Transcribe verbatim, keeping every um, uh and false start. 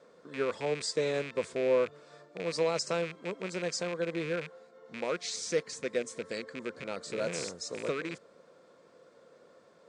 your homestand before. When was the last time? When's the next time we're going to be here? March sixth against the Vancouver Canucks. So that's yeah, so like, thirty.